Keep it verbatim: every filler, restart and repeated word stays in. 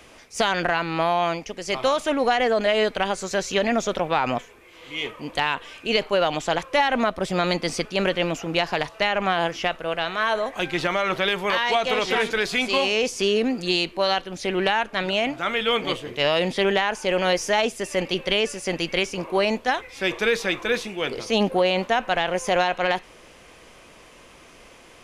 San Ramón, yo qué sé, Ajá. todos esos lugares donde hay otras asociaciones nosotros vamos. Bien. Y después vamos a las termas, próximamente en septiembre tenemos un viaje a las termas ya programado. Hay que llamar a los teléfonos cuatro tres tres cinco. Sí, sí, y puedo darte un celular también. Dámelo entonces. Te doy un celular cero nueve seis, sesenta y tres, sesenta y tres cincuenta. sesenta y tres, sesenta y tres cincuenta. cincuenta para reservar para las